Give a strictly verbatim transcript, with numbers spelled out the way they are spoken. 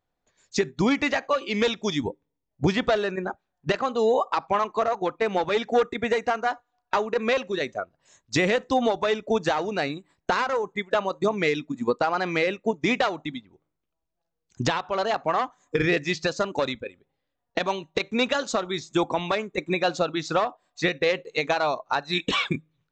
से दुईटी जाक इमेल को जीवो बुझी पारलेनी ना देखंतु आपणकर गोटे मोबाइल को ओटीपी जाइतांदा आ गोटे मेल को जाइतांदा जेहेतु मोबाइल को जाऊ नाही तार ओटीपीटा मध्य मेल को जीवो ता माने मेल को दीटा ओटीपी जीवो जहा फल आपण रेजिस्ट्रेशन करि परिबे एवं टेक्निकल सर्विस जो कंबाइंड टेक्निकल सर्विस रो से डेट एगार आज